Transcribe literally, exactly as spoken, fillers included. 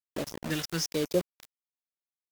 de las cosas que he hecho.